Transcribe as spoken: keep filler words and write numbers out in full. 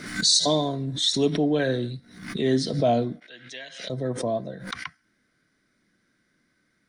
The song "Slip Away" is about the death of her father.